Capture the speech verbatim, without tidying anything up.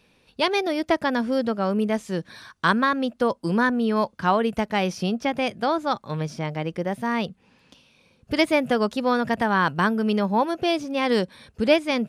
八女の豊かな風土が生み出す甘みと旨みを香り高い新茶でどうぞお召し上がりください。プレゼントご希望の方は番組のホームページにあるプレゼン